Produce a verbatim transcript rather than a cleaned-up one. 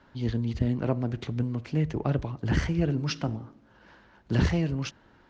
هي غنيتين ربنا بيطلب منه ثلاثة وأربعة لخير المجتمع، لخير المجتمع.